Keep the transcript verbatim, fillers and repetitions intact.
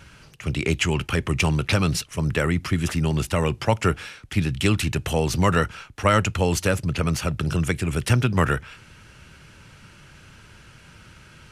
twenty-eight-year-old piper John McClements from Derry, previously known as Darrell Proctor, pleaded guilty to Paul's murder. Prior to Paul's death, McClements had been convicted of attempted murder.